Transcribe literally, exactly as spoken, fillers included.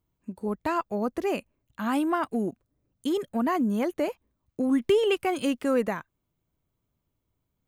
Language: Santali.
ᱜᱚᱴᱟ ᱚᱛ ᱨᱮ ᱟᱭᱢᱟ ᱩᱯ ! ᱤᱧ ᱚᱱᱟ ᱧᱮᱞᱛᱮ ᱩᱞᱴᱤᱭ ᱞᱮᱠᱟᱧ ᱟᱹᱭᱠᱟᱹᱣ ᱮᱫᱟ ᱾